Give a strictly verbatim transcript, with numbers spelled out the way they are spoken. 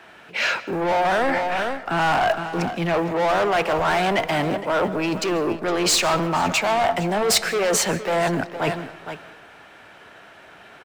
roar, uh, you know, roar like a lion, and or we do really strong mantra, and those kriyas have been like like